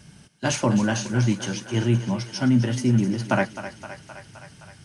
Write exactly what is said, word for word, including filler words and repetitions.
Las fórmulas, los dichos y ritmos son imprescindibles para